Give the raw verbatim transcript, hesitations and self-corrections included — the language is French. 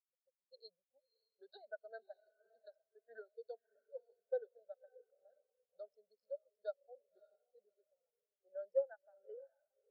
Et du coup, le temps, il va quand même passer. De toute façon, que tu le d'autant plus on ne profite pas, le temps, il va passer quand même. Donc, c'est une décision que tu dois prendre de profiter de ce temps-là. Et lundi, on a parlé